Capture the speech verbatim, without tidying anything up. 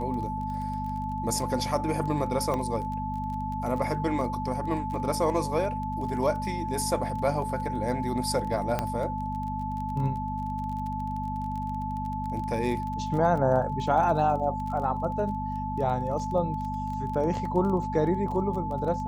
بقوله ده، بس ما كانش حد بيحب المدرسه وانا صغير. انا بحب الم... كنت بحب المدرسه وانا صغير، ودلوقتي لسه بحبها وفاكر الايام دي ونفسي ارجع لها، فاهم؟ مم. انت ايه؟ اشمعنى مش عا... انا انا انا عامه، يعني اصلا في تاريخي كله، في كاريري كله في المدرسه